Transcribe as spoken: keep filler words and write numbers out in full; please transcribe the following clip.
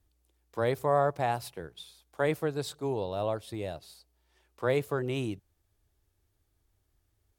Pray for our pastors. Pray for the school, L R C S. Pray for need.